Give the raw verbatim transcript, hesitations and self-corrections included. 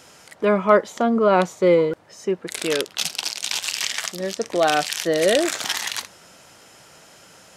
They're heart sunglasses. Super cute. There's the glasses.